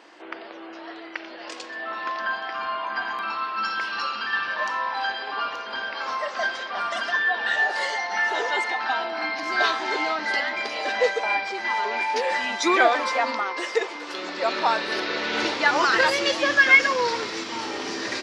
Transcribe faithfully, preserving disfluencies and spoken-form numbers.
Giuro che ti ammazzo. Ti ammazzo.